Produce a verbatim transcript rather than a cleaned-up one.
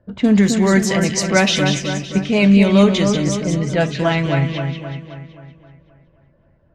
Toonder's words and expressions became neologisms in the Dutch language.